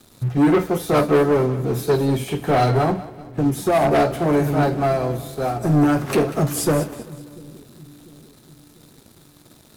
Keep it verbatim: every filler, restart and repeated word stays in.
beautiful suburb of the city of Chicago, himself, about twenty-five miles south. And not get upset